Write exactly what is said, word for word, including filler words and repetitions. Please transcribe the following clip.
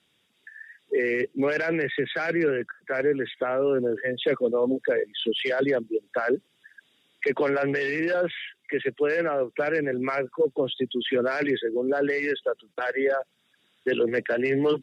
Eh, no era necesario decretar el estado de emergencia económica y social y ambiental, que con las medidas que se pueden adoptar en el marco constitucional y según la ley estatutaria de los mecanismos